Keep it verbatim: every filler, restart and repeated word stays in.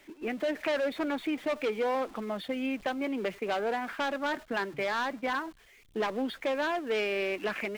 Y entonces, claro, eso nos hizo que yo, como soy también investigadora en Harvard, plantear ya la búsqueda de la genética